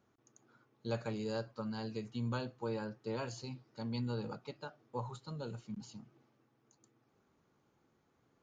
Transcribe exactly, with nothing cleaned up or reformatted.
La calidad tonal del timbal puede alterarse cambiando de baqueta o ajustando la afinación.